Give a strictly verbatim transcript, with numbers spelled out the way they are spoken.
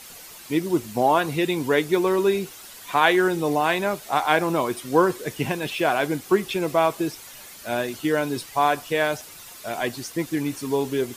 maybe with Vaughn hitting regularly higher in the lineup. I, I don't know. It's worth, again, a shot. I've been preaching about this uh, here on this podcast. Uh, I just think there needs a little bit of a